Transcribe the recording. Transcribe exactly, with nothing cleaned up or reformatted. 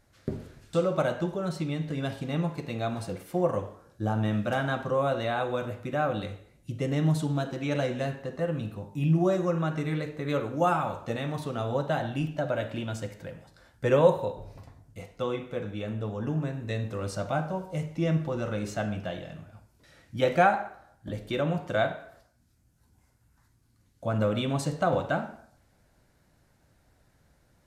Solo para tu conocimiento, imaginemos que tengamos el forro, la membrana a prueba de agua respirable y tenemos un material aislante térmico y luego el material exterior. ¡Wow! Tenemos una bota lista para climas extremos. Pero ojo, estoy perdiendo volumen dentro del zapato, es tiempo de revisar mi talla de nuevo. Y acá les quiero mostrar cuando abrimos esta bota.